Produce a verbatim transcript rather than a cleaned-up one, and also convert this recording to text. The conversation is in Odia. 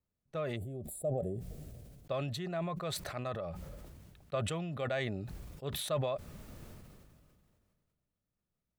ତ ଏହି ଉତ୍ସବରେ ତଞ୍ଜି ନାମକ ସ୍ଥାନର ତଜୋଙ୍ଗ ଗଡାଇନ ଉତ୍ସବ